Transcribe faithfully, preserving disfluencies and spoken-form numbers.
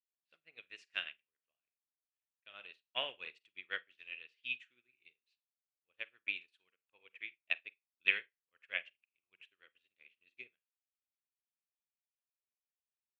something of this kind towards life. God is always to be represented as he truly is, whatever be the sort of poetry, epic, lyric, or tragic in which the representation is given.